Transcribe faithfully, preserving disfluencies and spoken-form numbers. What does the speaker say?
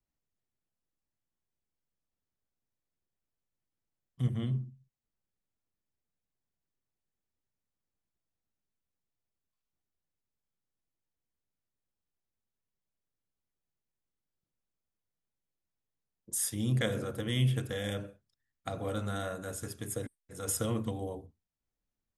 Uhum. Sim, cara, exatamente. Até agora na, nessa especialização, eu tô